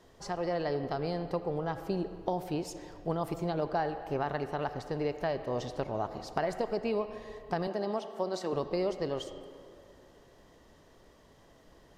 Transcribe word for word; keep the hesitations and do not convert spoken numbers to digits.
Desarrollar el Ayuntamiento como una field office, una oficina local que va a realizar la gestión directa de todos estos rodajes. Para este objetivo también tenemos fondos europeos de los